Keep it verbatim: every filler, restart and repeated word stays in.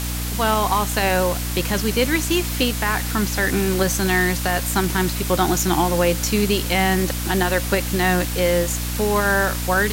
Well, also, because we did receive feedback from certain listeners that sometimes people don't listen all the way to the end, another quick note is for word